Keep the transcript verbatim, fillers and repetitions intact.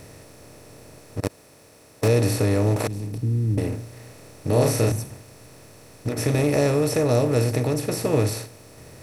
Sério, isso aí é uma coisa que. Nossa, não sei nem. É, eu sei lá, o Brasil tem quantas pessoas?